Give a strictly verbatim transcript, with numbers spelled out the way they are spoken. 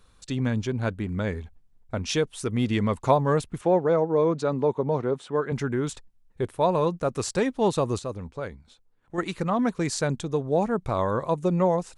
steam engine had been made, and ships the medium of commerce before railroads and locomotives were introduced, it followed that the staples of the Southern Plains were economically sent to the water power of the North